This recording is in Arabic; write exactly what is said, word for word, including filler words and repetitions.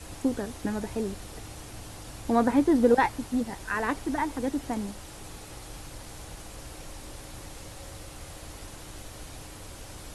مبسوطه ان انا بحل وما بحسش بالوقت فيها، على عكس بقى الحاجات التانية.